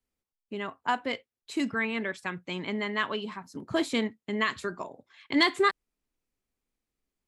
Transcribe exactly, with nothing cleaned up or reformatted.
you know, up at two grand or something. And then that way you have some cushion, and that's your goal. And that's not